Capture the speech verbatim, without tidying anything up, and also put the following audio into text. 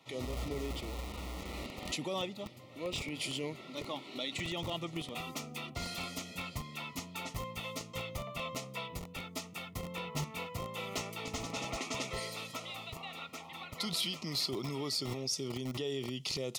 neuf mollets, tu vois. Tu fais quoi dans la vie, toi? Moi, je suis étudiant. D'accord, bah étudie encore un peu plus, ouais. Tout de suite, nous, so- nous recevons Séverine Gaëri, créatrice